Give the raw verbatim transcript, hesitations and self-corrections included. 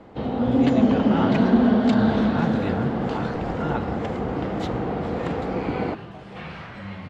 Wie nehmen wir Adrian? Adrian macht Adrian.